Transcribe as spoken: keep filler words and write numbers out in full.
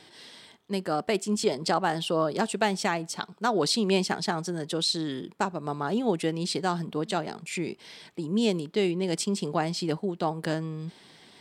那个被经纪人交办说要去办下一场，那我心里面想象真的就是爸爸妈妈，因为我觉得你写到很多教养剧里面，你对于那个亲情关系的互动跟